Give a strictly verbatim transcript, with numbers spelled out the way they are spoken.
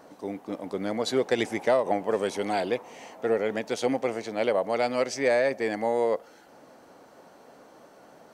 aunque no hemos sido calificados como profesionales, pero realmente somos profesionales, vamos a la universidad y tenemos